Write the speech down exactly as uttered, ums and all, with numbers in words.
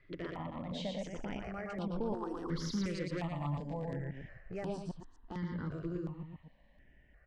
battle and shed a quiet marginal pool where there were smears of red along the border, yes, and of blue.